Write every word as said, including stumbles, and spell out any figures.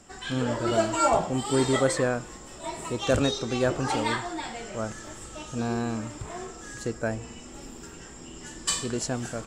Hmm, diba? Kung pwede ba siya internet pabayapon siya wa na say tay dili siya